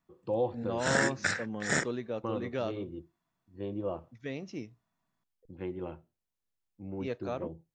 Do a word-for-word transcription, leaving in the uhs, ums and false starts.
tortas. Nossa, mano, tô ligado, mano, tô ligado. Vende, vende lá. Vende? Vende lá. Muito e é caro? Bom.